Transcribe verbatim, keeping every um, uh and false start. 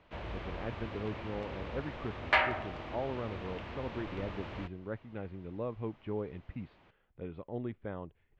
It's an Advent devotional, and every Christmas, Christians all around the world celebrate the Advent season, recognizing the love, hope, joy, and peace that is only found